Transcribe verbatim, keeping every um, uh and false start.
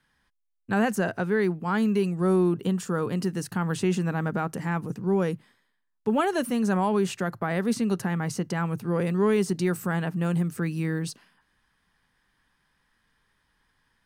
Now, that's a, a very winding road intro into this conversation that I'm about to have with Roy. But one of the things I'm always struck by every single time I sit down with Roy, and Roy is a dear friend, I've known him for years.